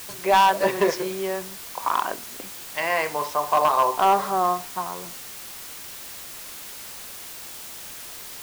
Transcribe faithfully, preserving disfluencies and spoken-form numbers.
rasgada no dia, quase. É, a emoção fala alto. Aham, uhum, fala.